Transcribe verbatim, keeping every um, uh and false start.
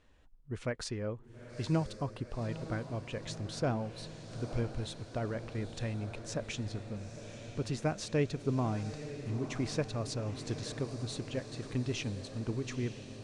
Reflexio is not occupied about objects themselves for the purpose of directly obtaining conceptions of them, but is that state of the mind in which we set ourselves to discover the subjective conditions under which we